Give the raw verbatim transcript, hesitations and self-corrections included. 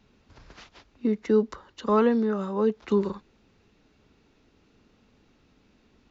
ютуб тролли мировой тур